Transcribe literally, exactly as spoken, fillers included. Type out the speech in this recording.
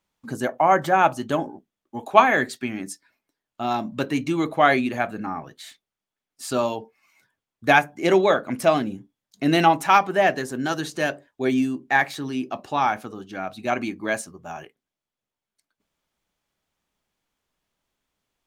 because there are jobs that don't require experience, um, but they do require you to have the knowledge. So that it'll work, I'm telling you. And then on top of that, there's another step where you actually apply for those jobs. You got to be aggressive about it.